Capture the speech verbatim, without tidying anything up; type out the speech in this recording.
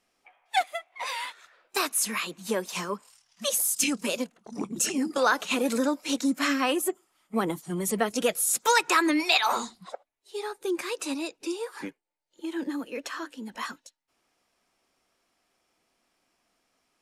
That's right, Yo-Yo. Be stupid. Two block-headed little piggy pies. One of whom is about to get split down the middle. You don't think I did it, do you? You don't know what you're talking about.